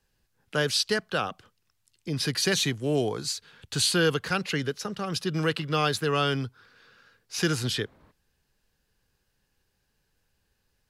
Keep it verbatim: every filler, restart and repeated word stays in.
They have stepped up in successive wars to serve a country that sometimes didn't recognise their own citizenship.